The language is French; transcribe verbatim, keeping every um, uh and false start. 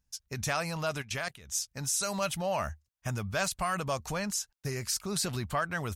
Italian leather jackets, and so much more. And the best part about Quince, they exclusively partner with